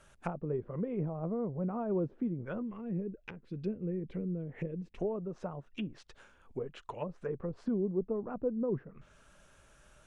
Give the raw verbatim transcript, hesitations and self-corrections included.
Happily for me, however, when I was feeding them, I had accidentally turned their heads toward the southeast, which course they pursued with a rapid motion.